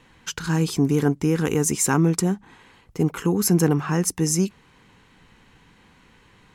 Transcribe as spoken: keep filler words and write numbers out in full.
streichen, während derer er sich sammelte, den Kloß in seinem Hals besiegt